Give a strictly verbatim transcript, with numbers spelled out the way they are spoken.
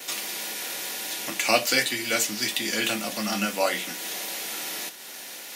Und tatsächlich lassen sich die Eltern ab und an erweichen.